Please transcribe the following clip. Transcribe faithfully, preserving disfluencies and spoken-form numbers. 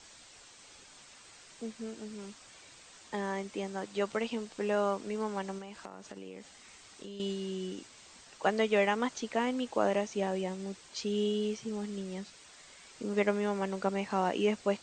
Ujú, ujú. Ah, entiendo. Yo, por ejemplo, mi mamá no me dejaba salir. Y cuando yo era más chica en mi cuadra sí había muchísimos niños. Pero mi mamá nunca me dejaba. Y después